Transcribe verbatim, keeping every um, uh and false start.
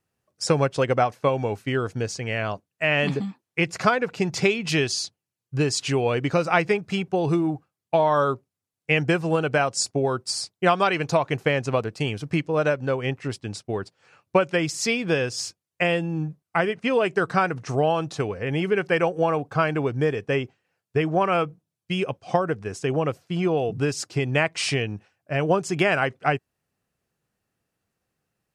so much like about FOMO, fear of missing out. And mm-hmm. it's kind of contagious, this joy, because I think people who are ambivalent about sports, you know, I'm not even talking fans of other teams, but people that have no interest in sports, but they see this and I feel like they're kind of drawn to it. And even if they don't want to kind of admit it, they they want to be a part of this. They want to feel this connection. And once again, I, I